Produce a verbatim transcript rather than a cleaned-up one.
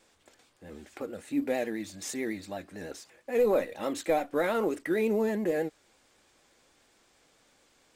and putting a few batteries in series like this. Anyway, I'm Scott Brown with Green Wind, and